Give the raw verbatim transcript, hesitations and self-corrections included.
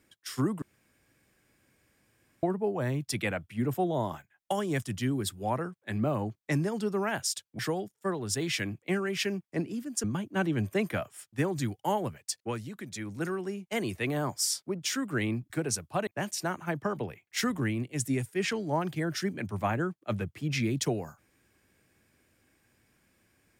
True Growth. Affordable way to get a beautiful lawn. All you have to do is water and mow, and they'll do the rest. Control, fertilization, aeration, and even some might not even think of. They'll do all of it, while you can do literally anything else. With TruGreen, good as a putty, that's not hyperbole. TruGreen is the official lawn care treatment provider of the P G A Tour.